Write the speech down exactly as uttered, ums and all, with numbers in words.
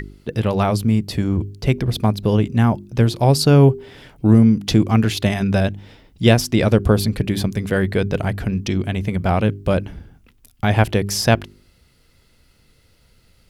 It allows me to take the responsibility. Now, there's also room to understand that, yes, the other person could do something very good that I couldn't do anything about it, but I have to accept